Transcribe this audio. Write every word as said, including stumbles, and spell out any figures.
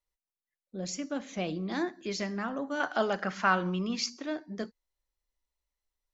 La seva feina és anàloga a la que fa el ministre de Cultura.